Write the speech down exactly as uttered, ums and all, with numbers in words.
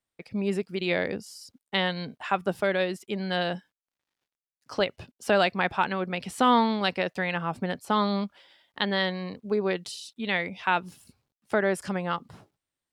music videos and have the photos in the clip. So like my partner would make a song, like a three and a half minute song, and then we would, you know, have photos coming up